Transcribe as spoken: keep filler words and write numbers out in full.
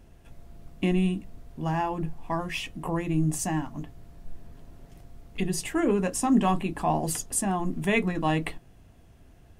any loud, harsh, grating sound. It is true that some donkey calls sound vaguely like